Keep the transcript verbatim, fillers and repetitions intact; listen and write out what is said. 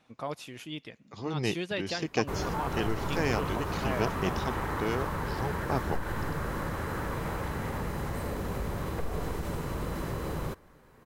René de Sécati est le frère de l'écrivain et traducteur Jean Pavant.